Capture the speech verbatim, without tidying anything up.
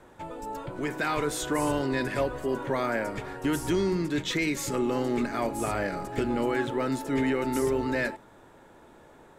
Without a strong and helpful prior, you're doomed to chase a lone outlier. The noise runs through your neural net.